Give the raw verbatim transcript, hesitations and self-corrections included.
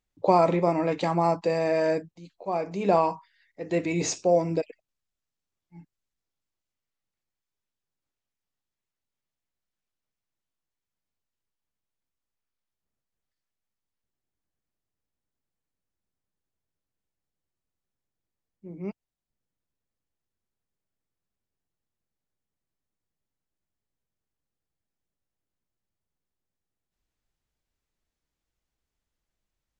qua arrivano le chiamate di qua e di là e devi rispondere. Mhm.